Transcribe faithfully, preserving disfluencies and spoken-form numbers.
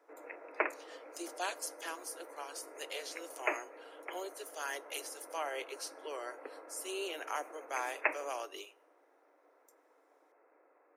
The fox pounced across the edge of the farm, only to find a safari explorer singing an opera by Vivaldi.